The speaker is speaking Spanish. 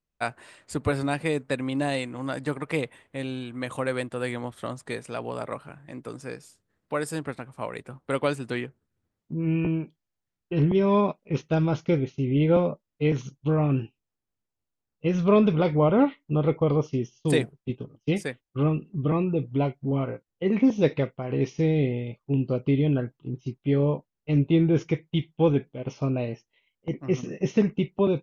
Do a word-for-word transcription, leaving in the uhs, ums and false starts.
Su personaje termina en una, yo creo que el mejor evento de Game of Thrones, que es la boda roja. Entonces, por eso es mi personaje favorito. Pero ¿cuál es el tuyo? Mm, el mío está más que decidido, es Bronn. Es Bronn de Blackwater, no recuerdo si es Sí, su título, ¿sí? sí. Bronn, Bronn de Blackwater. Él desde que aparece junto a Tyrion al principio, entiendes qué tipo de persona es. Él Es, Ujú, es el tipo de